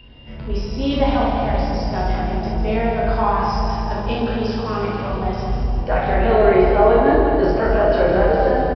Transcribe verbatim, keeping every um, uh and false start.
We see the healthcare system having to bear the cost of increased chronic illness. Doctor Hillary Sullivan is professor of medicine